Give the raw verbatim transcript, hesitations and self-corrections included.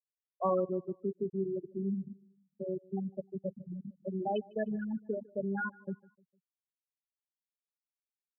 और बच्चों से भी लड़की तो इतना सबको पसंद है, लाइक करना, शेयर करना।